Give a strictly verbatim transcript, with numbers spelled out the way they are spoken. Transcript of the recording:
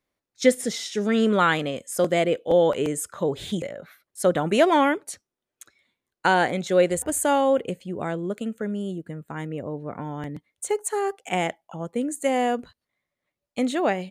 just to streamline it so that it all is cohesive. So don't be alarmed. Uh, enjoy this episode. If you are looking for me, you can find me over on TikTok at All Things Deb. Enjoy.